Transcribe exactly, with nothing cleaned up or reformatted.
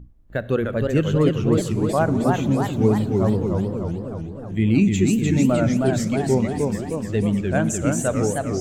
который поддерживает восемь пар мышечных свойств головы. Величественный монастырский комплекс, Доминиканский собор.